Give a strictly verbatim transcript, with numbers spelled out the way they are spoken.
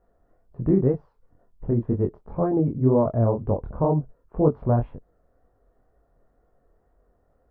To do this, please visit tinyurl dot com forward slash